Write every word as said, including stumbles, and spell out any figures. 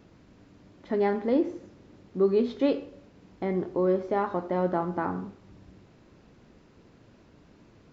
Cheng Yan Place Bugis Street and Oasia Hotel Downtown